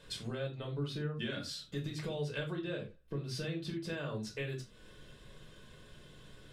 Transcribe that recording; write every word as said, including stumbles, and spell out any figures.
It's red numbers here. Yes. Get these calls every day from the same two towns, and it's